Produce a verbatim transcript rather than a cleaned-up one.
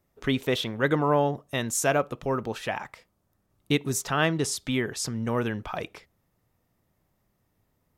pre-fishing rigmarole, and set up the portable shack. It was time to spear some northern pike.